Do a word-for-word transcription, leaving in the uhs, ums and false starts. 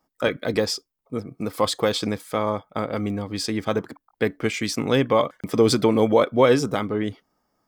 I, I guess the, the first question, if uh, I mean, obviously you've had a big push recently, but for those that don't know, what what is a Damboree?